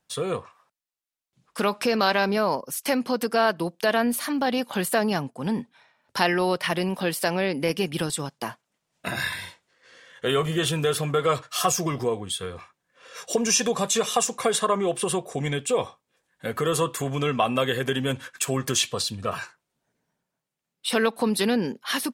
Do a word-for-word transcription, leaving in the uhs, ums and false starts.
써요. 그렇게 말하며 스탠퍼드가 높다란 산발이 걸상에 앉고는 발로 다른 걸상을 내게 밀어주었다. 여기 계신 내 선배가 하숙을 구하고 있어요. 홈주 씨도 같이 하숙할 사람이 없어서 고민했죠? 그래서 두 분을 만나게 해드리면 좋을 듯 싶었습니다. 셜록 홈즈는 하숙